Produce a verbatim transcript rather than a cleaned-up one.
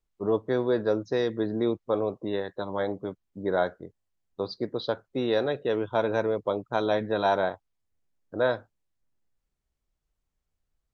रुके हुए जल से बिजली उत्पन्न होती है टरबाइन पे गिरा के, तो उसकी तो शक्ति है ना कि अभी हर घर में पंखा लाइट जला रहा है है ना।